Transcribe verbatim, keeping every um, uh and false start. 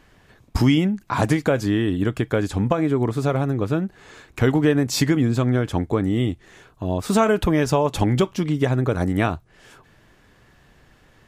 부인, 아들까지 이렇게까지 전방위적으로 수사를 하는 것은 결국에는 지금 윤석열 정권이 어, 수사를 통해서 정적 죽이게 하는 것 아니냐.